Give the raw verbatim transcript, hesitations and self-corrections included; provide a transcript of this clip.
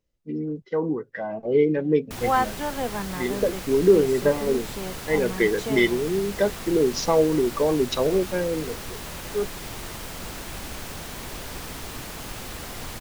đi theo đuổi cái đam mê của mình mà Quattro đến rebanadas tận de cuối đời người queso ta rồi, bicep hay e là kể cả đến manchego. các cái đời sau, đời con đời cháu người ta là